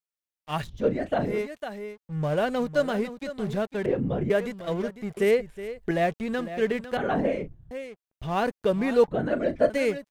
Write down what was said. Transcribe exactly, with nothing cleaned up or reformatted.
आश्चर्यच आहे, मला नव्हतं माहित की तुझ्याकडे मर्यादित आवृत्तीचे प्लॅटिनम क्रेडिट कार्ड आहे. फार कमी लोकांना मिळतं ते.